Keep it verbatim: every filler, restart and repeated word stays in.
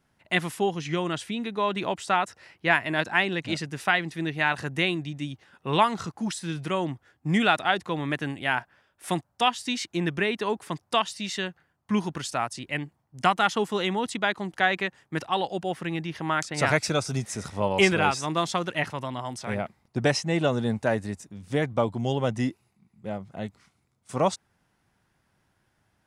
En vervolgens Jonas Vingegaard die opstaat. Ja, en uiteindelijk ja. is het de vijfentwintigjarige Deen die die lang gekoesterde droom nu laat uitkomen met een ja, fantastisch, in de breedte ook, fantastische ploegenprestatie. En dat daar zoveel emotie bij komt kijken met alle opofferingen die gemaakt zijn. Het zou ja, gek zijn als het niet het geval was Inderdaad, geweest. Want dan zou er echt wat aan de hand zijn. Ja. De beste Nederlander in de tijdrit werd Bauke Mollema, die ja, eigenlijk verrast.